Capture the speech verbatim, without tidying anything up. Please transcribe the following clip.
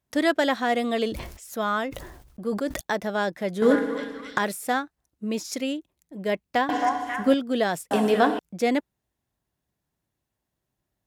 മധുരപലഹാരങ്ങളിൽ സ്വാൾ, ഗുഗുത് അഥവാ ഖജൂർ, അർസ, മിശ്രി, ഗട്ട, ഗുൽഗുലാസ് എന്നിവ ജന